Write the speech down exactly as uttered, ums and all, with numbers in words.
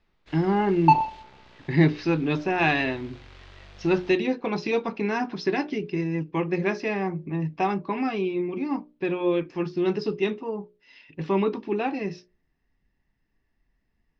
Ah, n- son- o sea, eh, Soda Stereo es conocido más que nada por Cerati, que por desgracia eh, estaba en coma y murió, pero por, durante su tiempo eh, fue muy populares.